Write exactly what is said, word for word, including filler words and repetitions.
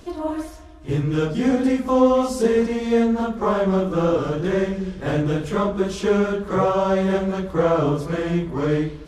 It was in the beautiful city in the prime of the day, and the trumpet should cry and the crowds make way.